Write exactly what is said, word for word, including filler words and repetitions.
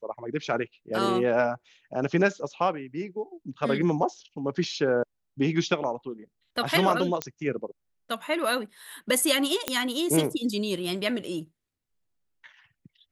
بصراحه، ما اكذبش عليك يعني. اه انا في ناس اصحابي بيجوا متخرجين من مصر وما فيش بييجوا يشتغلوا على طول يعني، طب عشان هم عندهم نقص كتير برضه. طب حلو قوي. بس يعني ايه يعني ايه سيفتي انجينير؟ يعني بيعمل ايه؟